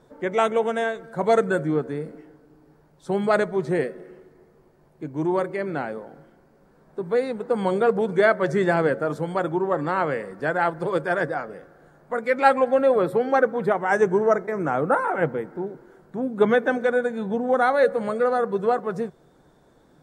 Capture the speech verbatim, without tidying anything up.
કેટલાક લોકોને ખબર જ નથી હોતી. સોમવારે પૂછે કે ગુરુવાર કેમ ના આવ્યો, તો ભાઈ તો મંગળ બુધ ગયા પછી જ આવે, તારે સોમવારે ગુરુવાર ના આવે, જ્યારે આવતો હોય ત્યારે જ આવે. પણ કેટલાક લોકોને એવું હોય, સોમવારે પૂછે આપણે આજે ગુરુવાર કેમ ના આવ્યો, ના આવે ભાઈ. તું તું ગમે તેમ કરે કે ગુરુવાર આવે તો મંગળવાર બુધવાર પછી